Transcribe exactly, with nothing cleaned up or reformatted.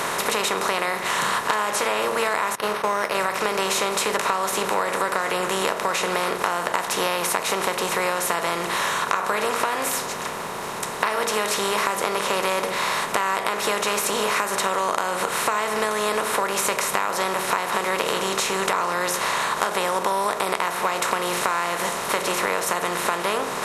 Transportation Planner. Uh, today we are asking for a recommendation to the Policy Board regarding the apportionment of F T A Section fifty-three oh seven operating funds. Iowa D O T has indicated that M P O J C has a total of five million forty-six thousand five hundred eighty-two dollars available in F Y twenty-five fifty-three oh seven funding.